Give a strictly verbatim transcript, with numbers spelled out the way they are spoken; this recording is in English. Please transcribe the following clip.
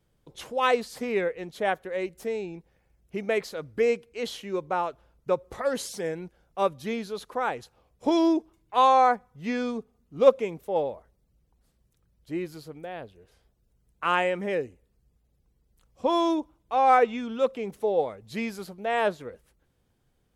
Twice here in chapter eighteen, he makes a big issue about the person of Jesus Christ. Who are you looking for? Jesus of Nazareth. I am he. Who are you looking for? Jesus of Nazareth.